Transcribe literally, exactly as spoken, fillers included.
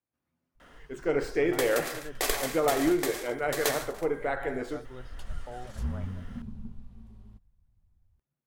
It's going to stay there until I use it. I'm not going to have to put it back in this.